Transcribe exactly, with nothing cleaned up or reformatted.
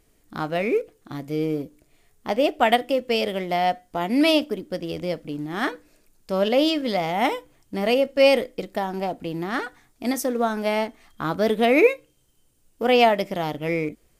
அவள், அது. அதே படர்க்கை பெயர்களில் பன்மையை குறிப்பது எது அப்படின்னா, தொலைவில் நிறைய பேர் இருக்காங்க அப்படின்னா என்ன சொல்லுவாங்க? அவர்கள் உரையாடுகிறார்கள்.